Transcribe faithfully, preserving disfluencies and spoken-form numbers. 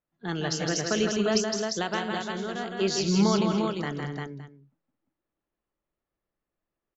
En les seves pel·lícules, la banda sonora és molt important.